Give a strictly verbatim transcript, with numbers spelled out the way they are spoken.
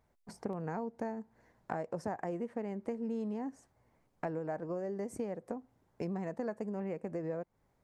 astronauta, hay, o sea, hay diferentes líneas a lo largo del desierto. Imagínate la tecnología que debió haber